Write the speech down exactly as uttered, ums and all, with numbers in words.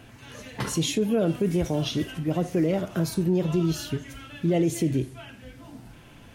Ses cheveux un peu dérangés lui rappelèrent un souvenir délicieux. Il allait céder.